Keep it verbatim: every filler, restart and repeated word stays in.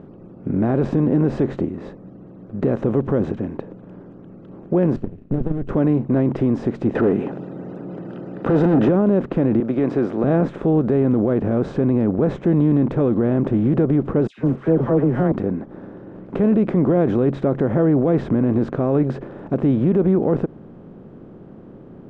Madison in the sixties. Death of a president. Wednesday, November twentieth, nineteen sixty-three. President John F. Kennedy begins his last full day in the White House sending a Western Union telegram to U W President Fred Harvey Huntington. Kennedy congratulates Doctor Harry Weissman and his colleagues at the U W Ortho